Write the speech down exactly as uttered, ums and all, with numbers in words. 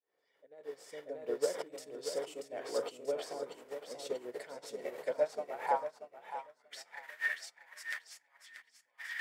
And that is send them directly to the social networking website and share your content, because that's on the house.